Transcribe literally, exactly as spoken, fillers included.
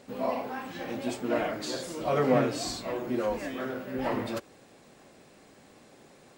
and just relax. Otherwise, you know, I would just